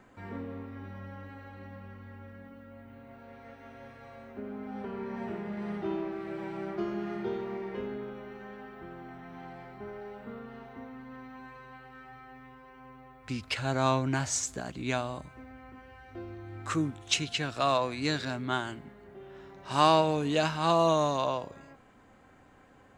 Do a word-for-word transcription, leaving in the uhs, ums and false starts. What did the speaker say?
بیکران است دریا کوچک قایق من، های های